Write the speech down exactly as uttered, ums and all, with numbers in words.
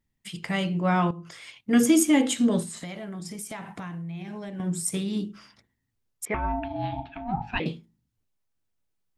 Ficar igual. Não sei se é a atmosfera, não sei se é a panela, não sei se é o que. Vai.